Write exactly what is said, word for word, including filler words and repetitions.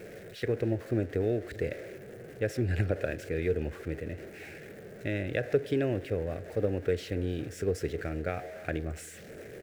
仕事も含めて多くて、休みはなかったんですけど、夜も含めてね、えー、やっと昨日今日は子供と一緒に過ごす時間があります。